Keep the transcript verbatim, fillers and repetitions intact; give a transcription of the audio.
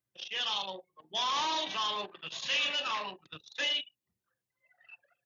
Shit all over the walls, all over the ceiling, all over the sink.